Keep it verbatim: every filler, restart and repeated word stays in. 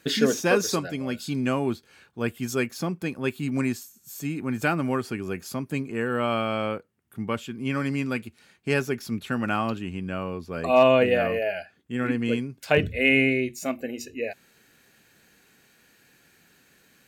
Sure he says something like he knows, like he's like something like he when he's see when he's on the motorcycle, like something air uh, combustion. You know what I mean? Like he has like some terminology he knows. Like oh yeah, know, yeah. You know what I mean? Like type A something. He said yeah.